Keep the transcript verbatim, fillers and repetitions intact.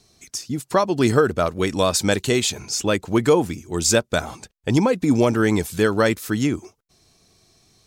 You've probably heard about weight loss medications like Wegovy or Zepbound, and you might be wondering if they're right for you.